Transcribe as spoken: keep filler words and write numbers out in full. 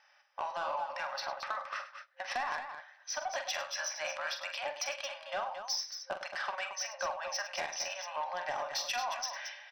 although there was no proof. In fact, some of the Joneses' neighbors began taking notes of the comings and goings of Cassie and Roland Alex Jones,